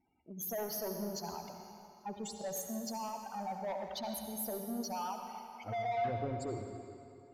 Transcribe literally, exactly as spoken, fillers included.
jsou soudní řády. Ať už trestní řád, anebo občanský soudní řád, které...